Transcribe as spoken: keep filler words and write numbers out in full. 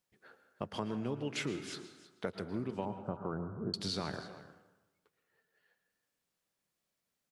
upon the noble truth that the root of all suffering is desire.